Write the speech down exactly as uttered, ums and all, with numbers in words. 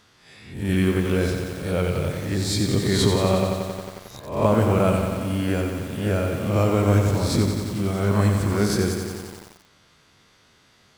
Y digo que era verdad. Y siento que eso va, va a mejorar y, al, y, al, y va a haber más información y van a haber más influencers